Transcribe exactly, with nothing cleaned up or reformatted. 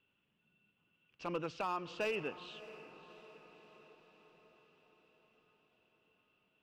Some of the Psalms say this.